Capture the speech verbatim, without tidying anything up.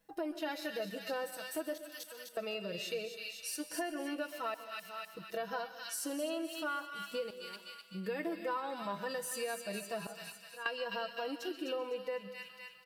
पञ्चाशदधिकसप्तदशतमे वर्षे सुखरुङ्गफायाः पुत्रः सुनेन्फा इत्यनेन गढगांव महलस्य परितः प्रायः पञ्च किलोमीटर्